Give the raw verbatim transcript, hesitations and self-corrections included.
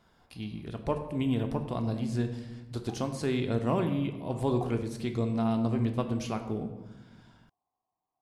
taki raport, mini raportu analizy dotyczącej roli obwodu krakowieckiego na nowym jedwabnym szlaku.